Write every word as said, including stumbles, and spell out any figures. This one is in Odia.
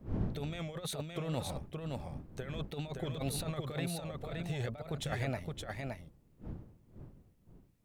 ତୁମେ ମୋର ଶତ୍ରୁ ନୁହଁ ଶତ୍ରୁ ନୁହଁ ତେଣୁ ତୁମକୁ ଦଂଶନ କରି ମୁଁ ଅପରାଧୀ ହେବାକୁ ଚାହେଁ ନାହିଁ ଚାହେଁ ନାହିଁ